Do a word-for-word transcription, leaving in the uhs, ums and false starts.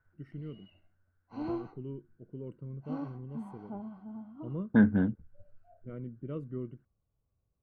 düşünüyordum. Yani okulu, okul ortamını falan inanılmaz severim. Ama Hı hı. yani biraz gördük